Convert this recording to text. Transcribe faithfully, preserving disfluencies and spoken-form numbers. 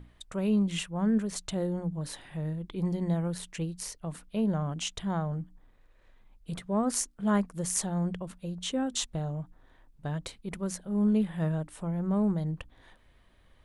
Strange, wondrous tone was heard in the narrow streets of a large town. It was like the sound of a church bell, but it was only heard for a moment,